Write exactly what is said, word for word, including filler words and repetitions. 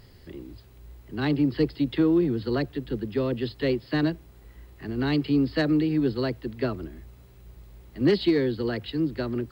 In nineteen sixty-two, he was elected to the Georgia State Senate, and in nineteen seventy, he was elected governor. In this year's elections, Governor